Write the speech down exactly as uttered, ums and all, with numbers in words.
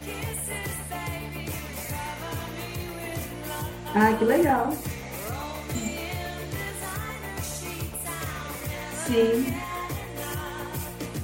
Ah, que legal. Sim.